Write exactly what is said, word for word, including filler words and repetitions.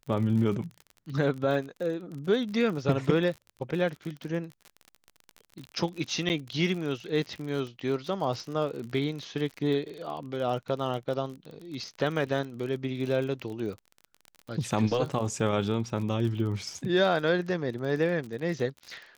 Ben bilmiyordum. Ben e, böyle diyorum sana, böyle popüler kültürün çok içine girmiyoruz, etmiyoruz diyoruz ama aslında beyin sürekli ya, böyle arkadan arkadan e, istemeden böyle bilgilerle doluyor Sen bana açıkçası. tavsiye ver canım. Sen daha iyi biliyormuşsun. Yani öyle demeyelim, öyle demeyelim de neyse.